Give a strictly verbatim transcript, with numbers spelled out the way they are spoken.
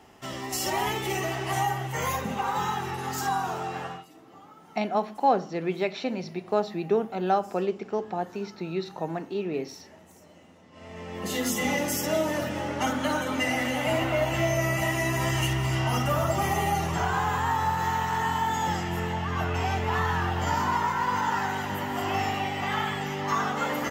And of course, the rejection is because we don't allow political parties to use common areas.